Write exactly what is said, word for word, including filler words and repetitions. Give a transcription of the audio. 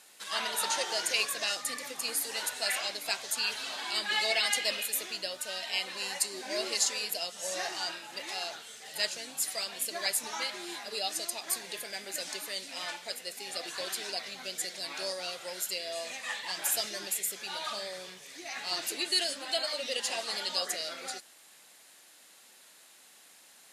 Um, and it's a trip that takes about ten to fifteen students plus all the faculty. Um, we go down to the Mississippi Delta and we do oral histories of oral um, uh, veterans from the Civil Rights Movement, and we also talk to different members of different um, parts of the cities that we go to. Like we've been to Glendora, Rosedale, um, Sumner, Mississippi, Macomb. Um, so we've, did a, we've done a little bit of traveling in the Delta, which is